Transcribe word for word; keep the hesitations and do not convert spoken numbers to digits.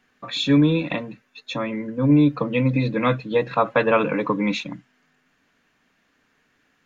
Aksumi and Chinooknee communities do not yet have federal recognition.